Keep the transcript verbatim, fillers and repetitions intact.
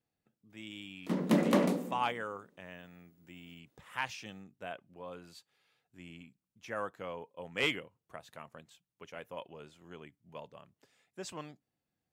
the fire and the passion that was the Jericho Omega press conference, which I thought was really well done. This one